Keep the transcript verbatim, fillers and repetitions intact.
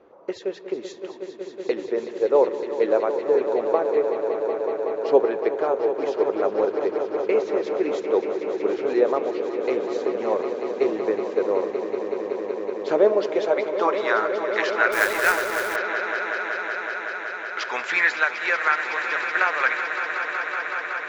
Eso es Cristo, el vencedor en la batalla del combate sobre el pecado y sobre la muerte. Ese es Cristo, por eso le llamamos el Señor, el vencedor. Sabemos que esa victoria es una realidad. Los confines de la tierra han contemplado la victoria.